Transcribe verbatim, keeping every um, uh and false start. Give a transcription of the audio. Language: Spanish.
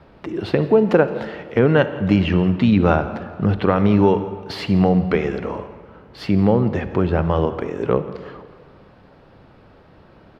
Se encuentra en una disyuntiva nuestro amigo Simón Pedro, Simón después llamado Pedro,